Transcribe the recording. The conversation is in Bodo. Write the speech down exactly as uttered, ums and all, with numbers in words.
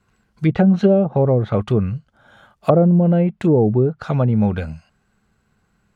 बिथांजोआ हरर सावथुन अरनमनई टु आवबो खामानि मावदों।